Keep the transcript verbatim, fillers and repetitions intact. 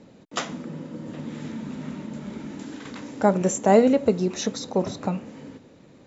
как доставили погибших с курска